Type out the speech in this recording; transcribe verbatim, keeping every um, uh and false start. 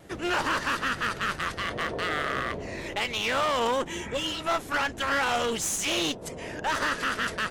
And you leave a front row seat!